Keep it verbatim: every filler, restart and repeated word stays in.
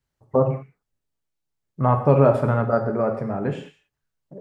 مضطر أنا هضطر أقفل أنا بقى دلوقتي معلش.